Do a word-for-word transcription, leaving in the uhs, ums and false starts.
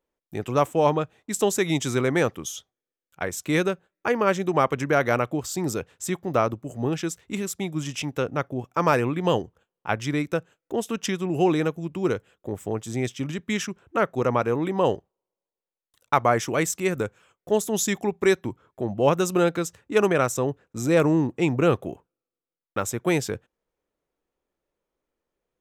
Dentro da forma, estão os seguintes elementos. À esquerda, a imagem do mapa de B H na cor cinza, circundado por manchas e respingos de tinta na cor amarelo-limão. À direita, consta o título Rolê na Cultura, com fontes em estilo de picho na cor amarelo-limão. Abaixo à esquerda, consta um círculo preto, com bordas brancas e a numeração zero um em branco. Na sequência,